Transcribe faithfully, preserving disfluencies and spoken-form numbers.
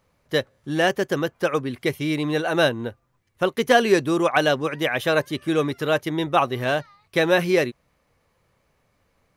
لا تتمتع بالكثير من الأمان، فالقتال يدور على بعد عشرة كيلومترات من بعضها كما هي